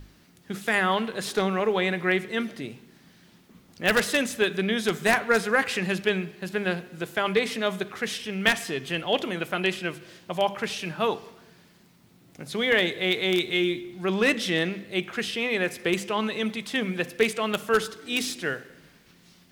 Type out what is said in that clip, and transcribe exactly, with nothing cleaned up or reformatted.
who found a stone rolled away and a grave empty. And ever since, the, the news of that resurrection has been, has been the, the foundation of the Christian message and ultimately the foundation of, of all Christian hope. And so we are a, a, a religion, a Christianity that's based on the empty tomb, that's based on the first Easter.